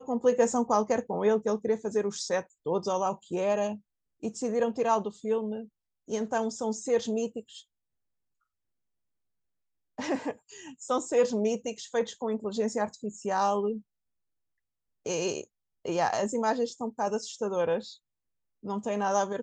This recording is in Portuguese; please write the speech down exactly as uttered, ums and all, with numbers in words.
complicação qualquer com ele, que ele queria fazer os sete todos, ou lá o que era, e decidiram tirá-lo do filme, e então são seres míticos, são seres míticos feitos com inteligência artificial, e, e as imagens estão um bocado assustadoras, não tem nada a ver